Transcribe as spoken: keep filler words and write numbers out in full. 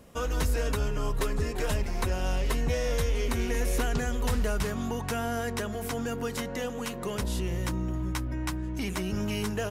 Nesana ngunda bembuka tamufume pochite mwiko chenu ilinginda